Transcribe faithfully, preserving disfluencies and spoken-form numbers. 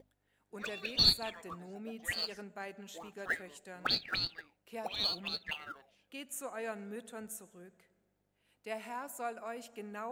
Unterwegs sagte Nomi zu ihren beiden Schwiegertöchtern: Kehrt um, geht zu euren Müttern zurück. Der Herr soll euch genau